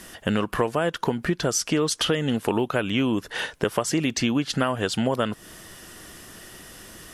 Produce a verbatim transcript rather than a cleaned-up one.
and will provide computer skills training for local youth. The facility, which now has more than